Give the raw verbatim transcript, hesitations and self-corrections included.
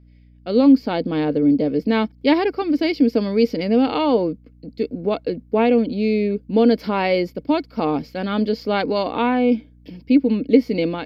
alongside my other endeavors. Now, yeah, I had a conversation with someone recently and they were, oh, do, what, why don't you monetize the podcast? And I'm just like, well, I, people listening might